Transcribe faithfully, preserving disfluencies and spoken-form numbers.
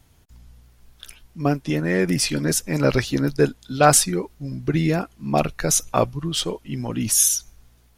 Mantiene ediciones en las regiones del Lacio, Umbría, Marcas, Abruzzo y Molise.